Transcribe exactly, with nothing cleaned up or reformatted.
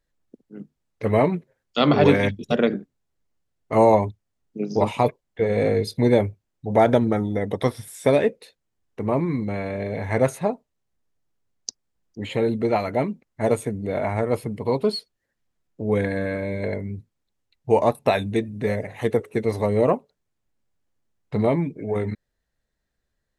تمام. اهم حاجه و الجيش بيتحرك ده. اه بالظبط. وحط آه، اسمه إيه ده، وبعد ما البطاطس اتسلقت تمام آه، هرسها وشال البيض على جنب، هرس ال- هرس البطاطس و... وقطع البيض حتت كده صغيرة تمام.